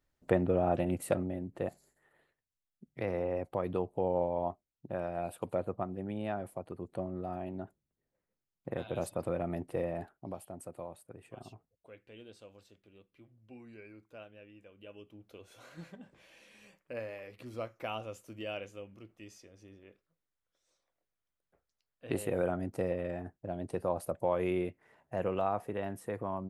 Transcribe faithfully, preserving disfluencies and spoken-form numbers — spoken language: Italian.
pendolare inizialmente e poi dopo eh, ho scoperto pandemia e ho fatto tutto online, eh, però Eh è sì, stato veramente abbastanza tosto, ma sì, diciamo. quel periodo è stato forse il periodo più buio di tutta la mia vita, odiavo tutto, lo so. Eh, chiuso a casa a studiare, è stato bruttissimo, sì, sì. Sì, sì, è Eh, veramente, veramente tosta. Poi ero là a Firenze con